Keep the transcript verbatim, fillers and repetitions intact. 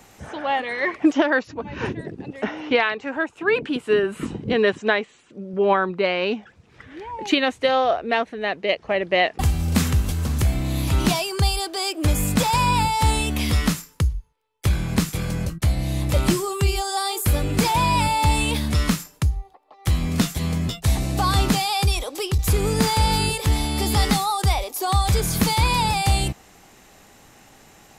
sweater. to her sweater. My shirt underneath. Yeah, and to her three pieces in this nice warm day. Yay. Chino's still mouthing that bit quite a bit. Yeah, you made a big mistake that you will realize someday. By then it'll be too late, 'cause I know that it's all just fake.